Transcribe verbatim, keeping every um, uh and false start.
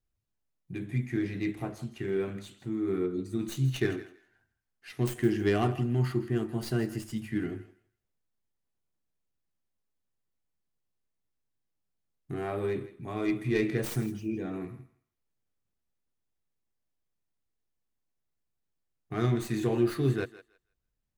Depuis que j'ai des pratiques euh, un petit peu euh, exotiques, je pense que je vais rapidement choper un cancer des testicules. Ah ouais. Ah, et puis avec la cinq G là. Ah non, mais c'est ce genre de choses là.